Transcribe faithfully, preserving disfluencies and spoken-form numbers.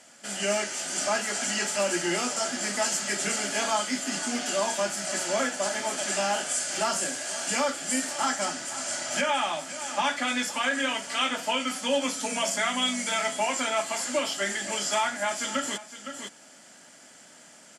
Jörg, ich weiß nicht, ob du mich jetzt gerade gehört hast, mit dem ganzen Getümmel, der war richtig gut drauf, hat sich gefreut, war emotional klasse. Jörg mit Hakan. Ja, Hakan ist bei mir und gerade voll des Lobes. Thomas Hermann, der Reporter, der fast überschwänglich, muss ich sagen, herzlichen Glückwunsch.